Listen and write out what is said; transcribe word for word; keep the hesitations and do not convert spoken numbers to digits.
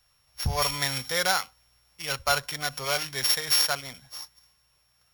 Formentera y el Parque Natural de Ses Salines.